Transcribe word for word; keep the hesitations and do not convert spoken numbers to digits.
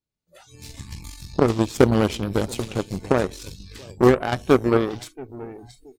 sort of the simulation events are taking place. We're actively